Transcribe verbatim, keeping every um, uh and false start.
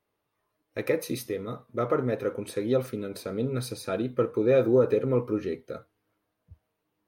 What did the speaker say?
Aquest sistema va permetre aconseguir el finançament necessari per poder dur a terme el projecte.